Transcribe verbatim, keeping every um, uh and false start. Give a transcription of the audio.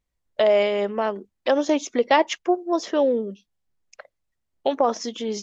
É uma, eu não sei te explicar, tipo como se fosse um, como posso dizer?